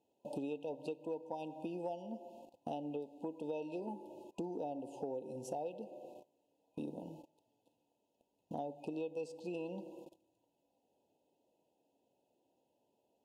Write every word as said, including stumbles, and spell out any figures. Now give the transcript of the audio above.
create object to a point P one and put value two and four inside P one. Now clear the screen.